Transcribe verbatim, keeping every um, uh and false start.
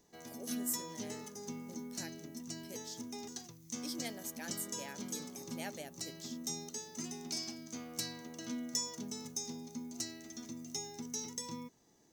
professionell und packend pitchen. Ich nenne das Ganze gern den Erklärbär-Pitch.